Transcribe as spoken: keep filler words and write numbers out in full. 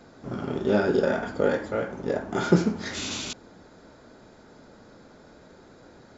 uh ya ya correct correct ya